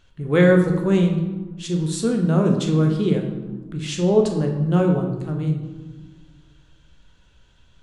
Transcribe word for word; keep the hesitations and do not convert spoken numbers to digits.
Beware of the queen. She will soon know that you are here. Be sure to let no one come in."